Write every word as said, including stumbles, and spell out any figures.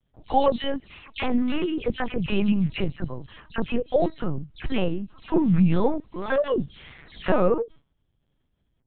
causes, and really it's like a gaming festival, but you also play for real money. So